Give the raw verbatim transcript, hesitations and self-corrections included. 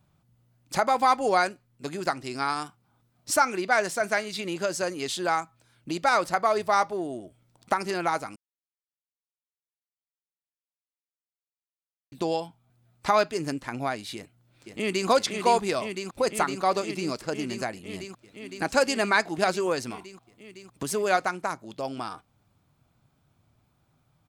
财报发布完就又涨停啊。上个礼拜的三三一七尼克森也是啊，礼拜五财报一发布，当天的拉涨多，它会变成昙花一现。因为领口几股票会涨高，都一定有特定人在里面。那特定人买股票是为了什么？不是为了当大股东嘛？